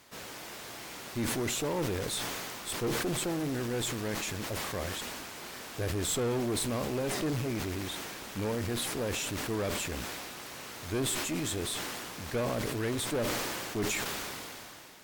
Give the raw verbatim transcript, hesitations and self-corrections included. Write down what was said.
He foresaw this, spoke concerning the resurrection of Christ, that his soul was not left in Hades, nor his flesh to corruption. This Jesus God raised up, which